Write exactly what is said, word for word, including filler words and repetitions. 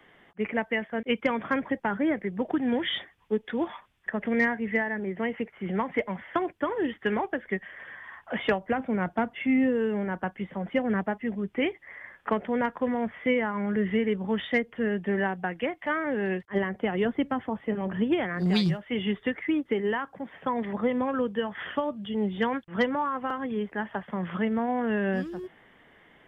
Dès que la personne était en train de préparer, il y avait beaucoup de mouches autour. Quand on est arrivé à la maison, effectivement, c'est en sentant justement, parce que sur place, on n'a pas pu, euh, on n'a pas pu sentir, on n'a pas pu goûter. Quand on a commencé à enlever les brochettes de la baguette, hein, euh, à l'intérieur, c'est pas forcément grillé, à l'intérieur, oui. c'est juste cuit. C'est là qu'on sent vraiment l'odeur forte d'une viande vraiment avariée. Là, ça sent vraiment... Euh, mmh. ça...